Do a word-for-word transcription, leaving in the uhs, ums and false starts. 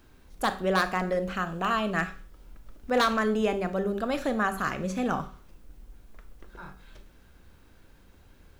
จัดเวลาการเดินทางได้นะเวลามาเรียนเนี่ยบอลลูนก็ไม่เคยมาสายไม่ใช่หรอค่ะ